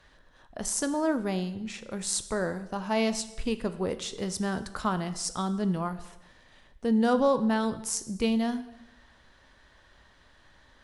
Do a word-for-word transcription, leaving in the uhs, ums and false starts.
A similar range or spur, the highest peak of which is Mount Conness on the north, the noble Mounts Dana,